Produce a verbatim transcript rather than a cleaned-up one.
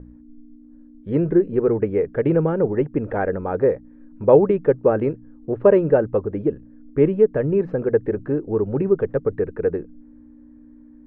இன்று இவருடைய கடினமான உழைப்பின் காரணமாக பவுடி கட்வாலின் உஃபரைங்கால் பகுதியில் பெரிய தண்ணீர் சங்கடத்திற்கு ஒரு முடிவு கட்டப்பட்டிருக்கிறது.